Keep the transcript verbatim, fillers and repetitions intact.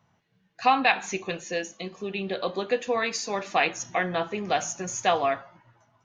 Combat sequences, including the obligatory sword fights, are nothing less than stellar.